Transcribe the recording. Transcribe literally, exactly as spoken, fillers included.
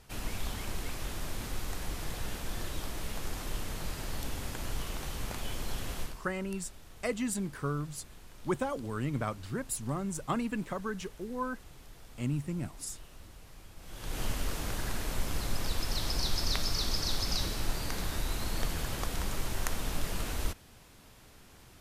Crannies, edges, and curves without worrying about drips, runs, uneven coverage, or anything else.